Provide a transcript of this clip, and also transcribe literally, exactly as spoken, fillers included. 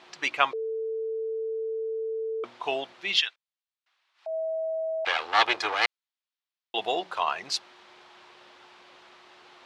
to become called vision. They're loving to of all kinds,